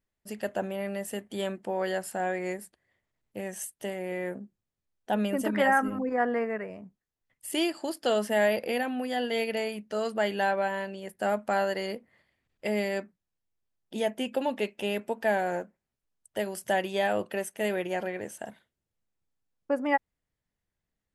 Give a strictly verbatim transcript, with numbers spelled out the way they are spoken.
música también en ese tiempo, ya sabes, este, también se Siento que me era hace. muy alegre. Sí, justo, o sea, e- era muy alegre y todos bailaban y estaba padre. Eh, ¿y a ti como que qué época te gustaría o crees que debería regresar? Pues mira,